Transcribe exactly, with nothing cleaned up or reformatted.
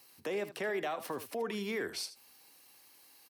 they have carried out for forty years.